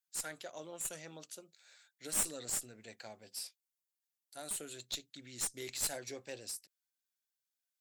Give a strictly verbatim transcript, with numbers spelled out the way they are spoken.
sanki Alonso Hamilton Russell arasında bir rekabetten söz edecek gibiyiz. Belki Sergio Perez'ti.